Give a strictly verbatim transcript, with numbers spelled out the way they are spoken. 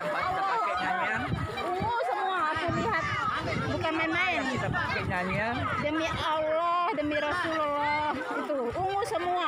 Kita pakai nyanyian. Uh, semua aku lihat. Bukan main-main. Kita pakai nyanyian. Demi Allah, demi Rasulullah. Itu ungu semua.